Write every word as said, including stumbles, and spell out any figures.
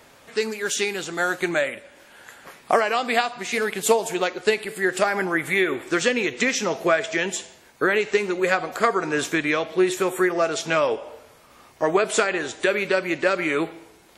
Thing that you're seeing is American made. All right, on behalf of Machinery Consultants, we'd like to thank you for your time and review. If there's any additional questions or anything that we haven't covered in this video, please feel free to let us know. Our website is w w w